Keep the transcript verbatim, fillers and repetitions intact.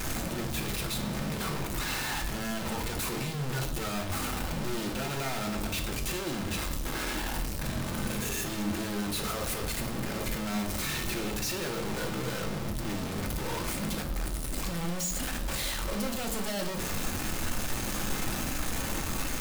utvecklas som människor. Och att få in detta vidare lärande perspektiv så för att kunna teoretisera bildning på lättare. Ja, just det. Och då pratade du